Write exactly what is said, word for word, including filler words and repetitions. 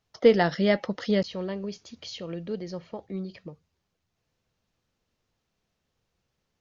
Porter la réappropriation linguistique sur le dos des enfants uniquement.